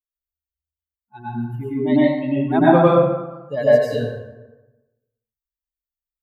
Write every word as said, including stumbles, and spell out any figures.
And if you may remember that uh,